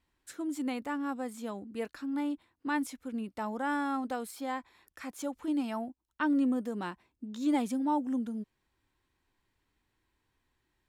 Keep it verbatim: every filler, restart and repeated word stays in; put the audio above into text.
सोमजिनाय दाङाबाजियाव बेरखांनाय मानसिफोरनि दावराव दावसिया खाथियाव फैनायाव आंनि मोदोमा गिनायजों मावग्लुंदों।